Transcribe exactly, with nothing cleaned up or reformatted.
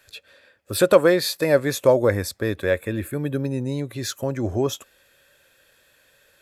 Você talvez tenha visto algo a respeito, é aquele filme do menininho que esconde o rosto